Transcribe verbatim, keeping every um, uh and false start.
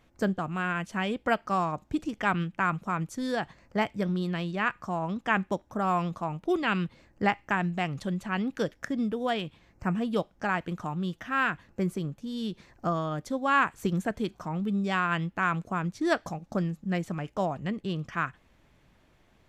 จนต่อมาใช้ประกอบพิธีกรรมตามความเชื่อและยังมีนัยยะของการปกครองของผู้นำและการแบ่งชนชั้นเกิดขึ้นด้วยทำให้หยกกลายเป็นของมีค่าเป็นสิ่งที่เอ่อเชื่อว่าสิงสถิตของวิญญาณตามความเชื่อของคนในสมัยก่อนนั่นเองค่ะ